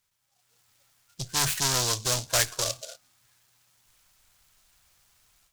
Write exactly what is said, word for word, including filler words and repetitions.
The first rule of Don't Fight Club.